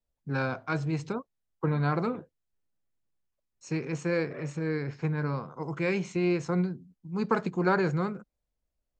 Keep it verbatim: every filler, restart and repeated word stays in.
¿La has visto con Leonardo? Sí, ese, ese género, ok, sí, son muy particulares, ¿no?